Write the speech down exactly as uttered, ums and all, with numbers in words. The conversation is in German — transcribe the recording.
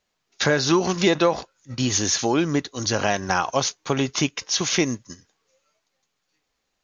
Versuchen wir doch, dieses wohl mit unserer Nahostpolitik zu finden.